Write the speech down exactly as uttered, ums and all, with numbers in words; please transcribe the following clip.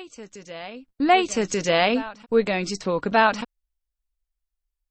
Later today, later today, we're going to talk about